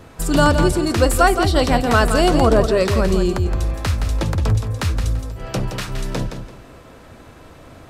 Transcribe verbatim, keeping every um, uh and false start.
محصولات میتونید به سایت شرکت مزرعه مراجعه کنید.